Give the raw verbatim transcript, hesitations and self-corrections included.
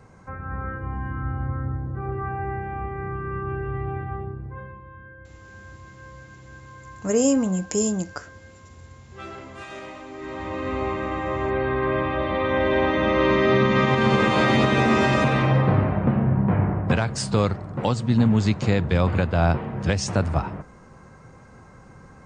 Времени пеник. Dragstor ozbiljne muzike Beograda dvesta dva.